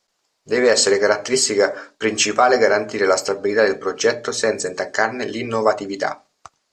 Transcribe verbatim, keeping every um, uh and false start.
Deve essere caratteristica principale garantire la stabilità del progetto senza intaccarne l'innovatività.